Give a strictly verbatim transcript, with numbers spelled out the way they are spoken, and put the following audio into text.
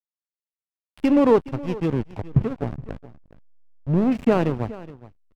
힘으로 자기들을 덮으려고 한다. 무시하려고 한다.